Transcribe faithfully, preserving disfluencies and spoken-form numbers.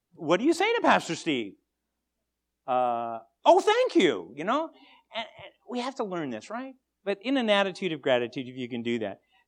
what do you say to Pastor Steve? Uh, oh, thank you, you know? And, and we have to learn this, right? But in an attitude of gratitude, if you can do that.